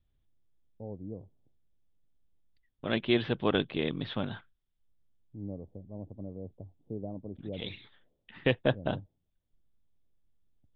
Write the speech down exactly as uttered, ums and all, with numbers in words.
Oh, Dios. Bueno, hay que irse por el que me suena. No lo sé. Vamos a ponerle esta. Ciudadano Policía dos. Ok. Bueno,